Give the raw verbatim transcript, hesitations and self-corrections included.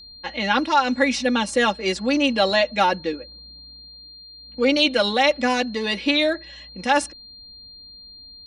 and I'm talking, I'm preaching to myself, is we need to let God do it. We need to let God do it here in Tuscaloosa.